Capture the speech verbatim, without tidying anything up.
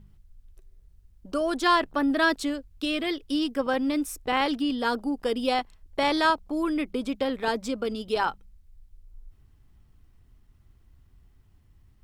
दो ज्हार पंदरां च, केरल ई गवर्नेंस पैह्‌ल गी लागू करियै पैह्‌ला पूर्ण डिजिटल राज्य बनी गेआ।